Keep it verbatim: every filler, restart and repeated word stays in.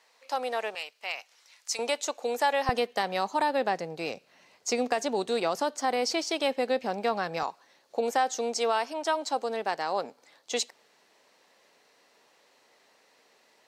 터미널을 매입해 증개축 공사를 하겠다며 허락을 받은 뒤 지금까지 모두 여섯 차례 실시 계획을 변경하며 공사 중지와 행정 처분을 받아온 주식